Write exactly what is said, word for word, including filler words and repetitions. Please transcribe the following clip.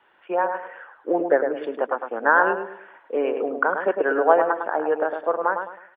un permiso internacional, eh, un canje, pero luego además hay otras formas